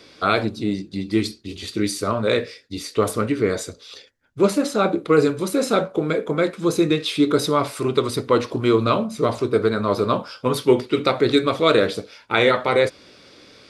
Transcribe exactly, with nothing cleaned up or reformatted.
de, de, de, de destruição, né, de situação adversa. Você sabe, por exemplo, você sabe como é, como é que você identifica se uma fruta você pode comer ou não, se uma fruta é venenosa ou não? Vamos supor que tu está perdido na floresta, aí aparece